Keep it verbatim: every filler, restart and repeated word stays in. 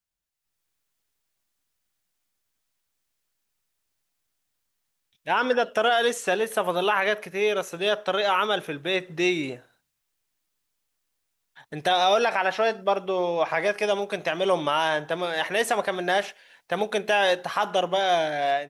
يا عم ده الطريقة لسه لسه فاضل لها حاجات كتير، اصل دي الطريقة عمل في البيت دي. انت اقول لك على شوية برضو حاجات كده ممكن تعملهم معاها. انت ما... احنا لسه ما كملناش. انت ممكن تع- تحضر بقى.